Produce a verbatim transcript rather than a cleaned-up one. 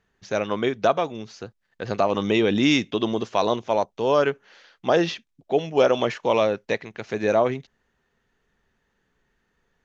Você era no meio da bagunça. Eu sentava no meio ali, todo mundo falando, falatório. Mas como era uma escola técnica federal, a gente